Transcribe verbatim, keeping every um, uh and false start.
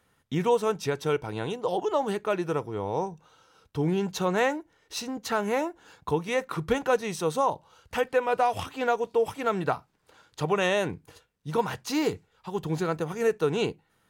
일 호선 지하철 방향이 너무너무 헷갈리더라고요. 동인천행, 신창행, 거기에 급행까지 있어서 탈 때마다 확인하고 또 확인합니다. 저번엔 이거 맞지? 하고 동생한테 확인했더니